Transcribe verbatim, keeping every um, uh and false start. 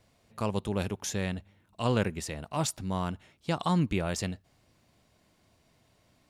kalvotulehdukseen, allergiseen astmaan ja ampiaisen